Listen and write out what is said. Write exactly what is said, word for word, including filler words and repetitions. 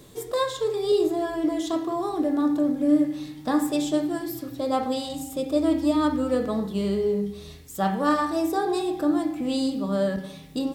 Moustache grise, le chapeau rond, le manteau bleu, dans ses cheveux soufflait la brise, c'était le diable ou le bon Dieu. Sa voix résonnait comme un cuivre, il